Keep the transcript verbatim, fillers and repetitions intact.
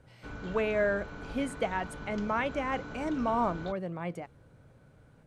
where his dads and my dad and mom, more than my dad,